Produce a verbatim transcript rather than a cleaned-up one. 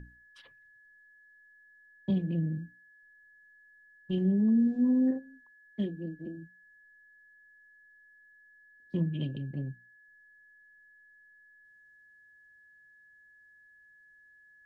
うんうん。うーん。うんうんうん。うんうんうんうん。